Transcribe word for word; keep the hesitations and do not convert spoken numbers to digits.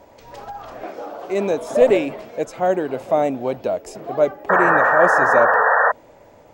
In the city, it's harder to find wood ducks. By putting the houses up,